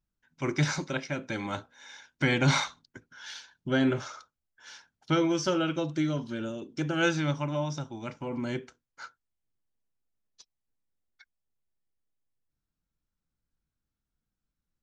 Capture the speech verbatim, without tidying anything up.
¿Por qué lo traje a tema? Pero bueno, fue un gusto hablar contigo, pero ¿qué te parece si mejor vamos a jugar Fortnite?